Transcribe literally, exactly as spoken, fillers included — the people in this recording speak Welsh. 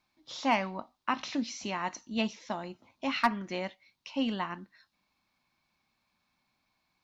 Llew, arllwysiad, ieithoedd, ehangdir, ceulan.